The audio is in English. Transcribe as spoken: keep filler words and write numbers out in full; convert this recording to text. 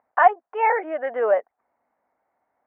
I dare you to do it.